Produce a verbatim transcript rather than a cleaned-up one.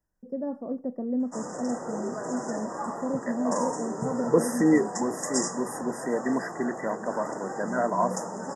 كده، فقُلت أكلمك وأسألك يعني أنت هتتصرّف معاها إزاي أو هتقدر تعمل بُصّي، معاها إيه؟ بُصّي، بُصّي، بُصّي، هي دي مشكلة يعتبر جميع العصر.